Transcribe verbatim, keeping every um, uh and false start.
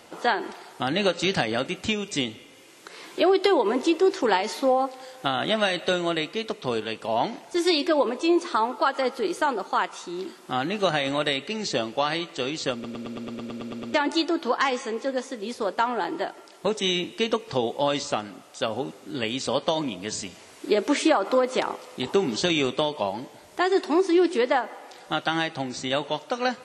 戰。啊，呢個主題有啲挑戰。因為對我們基督徒來說，啊，因為對我哋基督徒嚟講，這是一個我們經常掛在嘴上的話題。啊，呢個係我哋經常掛喺嘴上。像基督徒愛神，這個是理所當然的。好似基督徒愛神就好理所當然嘅事，也不需要多講，亦都唔需要多講。但是同時又覺得，啊，但係同時又覺得咧。